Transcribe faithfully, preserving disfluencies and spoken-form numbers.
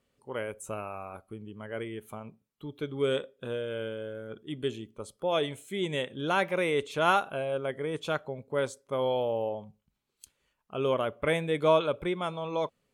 sicurezza, quindi magari fanno tutte e due eh, i Beşiktaş. Poi infine la Grecia, eh, la Grecia con questo, allora prende gol, prima non l'ho